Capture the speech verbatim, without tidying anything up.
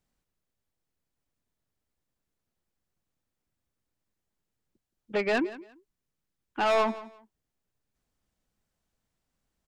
بجد. اه.